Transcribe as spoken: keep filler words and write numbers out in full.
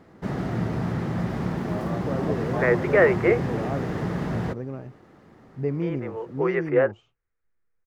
¿Estadística de qué? ¿De mínimos? Mínimo. Oye, fíjate. Mínimos.